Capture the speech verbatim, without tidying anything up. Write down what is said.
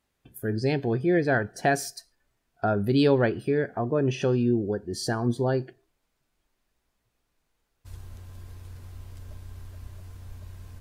For example, here's our test uh, video right here. I'll go ahead and show you what this sounds like.